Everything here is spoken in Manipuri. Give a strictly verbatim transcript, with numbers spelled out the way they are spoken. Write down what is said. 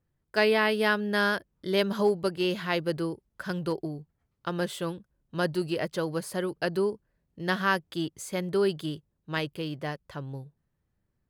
ꯀꯌꯥ ꯌꯥꯝꯅ ꯂꯦꯝꯍꯧꯕꯒꯦ ꯍꯥꯏꯕꯗꯨ ꯈꯪꯗꯣꯛꯎ ꯑꯃꯁꯨꯡ ꯃꯗꯨꯒꯤ ꯑꯆꯧꯕ ꯁꯔꯨꯛ ꯑꯗꯨ ꯅꯍꯥꯛꯀꯤ ꯁꯦꯟꯗꯣꯏꯒꯤ ꯃꯥꯏꯀꯩꯗ ꯊꯝꯃꯨ꯫